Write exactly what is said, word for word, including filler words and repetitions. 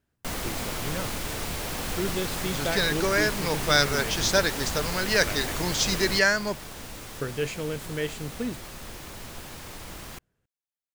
please let me know. Through this feedback sostiene il governo far cessare questa anomalia che consideriamo. For additional information, please